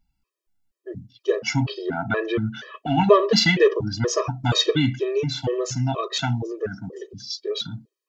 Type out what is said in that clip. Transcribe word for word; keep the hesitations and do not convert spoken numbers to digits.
Yani çok iyi ya bence. Oradan da şey de yapabiliriz. Mesela başka bir etkinliğin sonrasında akşam bazı da yapabiliriz istiyorsan.